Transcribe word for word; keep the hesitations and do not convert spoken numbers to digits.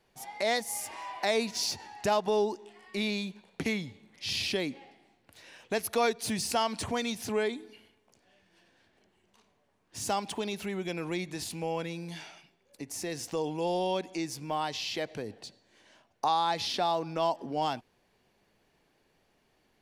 S H E E P, sheep. Let's go to Psalm twenty-three. Psalm twenty-three we're going to read this morning. It says, the Lord is my shepherd. I shall not want.